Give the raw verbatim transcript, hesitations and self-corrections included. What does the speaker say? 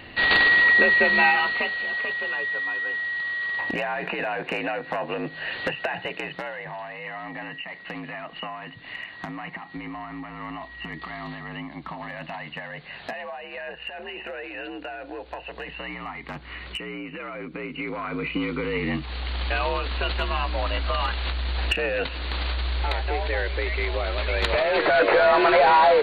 Listen now, I'll catch, I'll catch you later, maybe. Yeah, okie dokie, no problem. The static is very high here. I'm going to check things outside and make up my mind whether or not to ground everything and call it a day, Jerry. Anyway, uh, seventy-threes, and uh, we'll possibly see you later. G zero B G Y, wishing you a good evening. Yeah, well, till tomorrow morning. Bye. Cheers. G zero B G Y, wonder where you are.